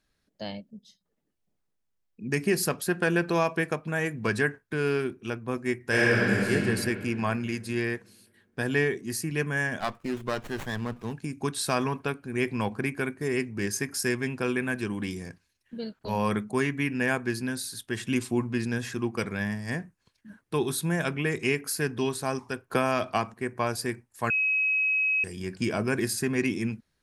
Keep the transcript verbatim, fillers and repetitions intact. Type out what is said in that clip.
है कुछ? देखिए, सबसे पहले तो आप एक अपना एक बजट लगभग एक तय कर लीजिए। जैसे कि मान लीजिए, पहले, इसीलिए मैं आपकी उस बात से सहमत हूँ कि कुछ सालों तक एक नौकरी करके एक बेसिक सेविंग कर लेना जरूरी है। बिल्कुल। और कोई भी नया बिजनेस, स्पेशली फूड बिजनेस शुरू कर रहे हैं, तो उसमें अगले एक से दो साल तक का आपके पास एक फंड चाहिए कि अगर इससे मेरी